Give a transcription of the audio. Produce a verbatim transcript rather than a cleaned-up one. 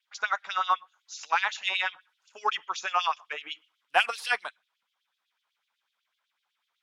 dot com slash ham, forty percent off, baby. Now to the segment.